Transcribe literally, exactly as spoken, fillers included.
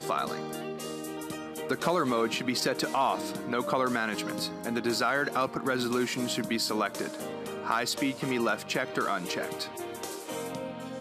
filing. The color mode should be set to off, no color management, and the desired output resolution should be selected. High speed can be left checked or unchecked.